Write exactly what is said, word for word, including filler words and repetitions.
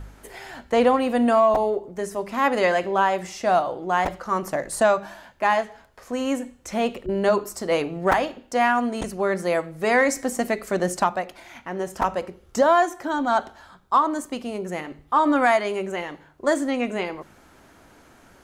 They don't even know this vocabulary, like live show, live concert. So guys, please take notes today. Write down these words. They are very specific for this topic, and this topic does come up on the speaking exam, on the writing exam, listening exam.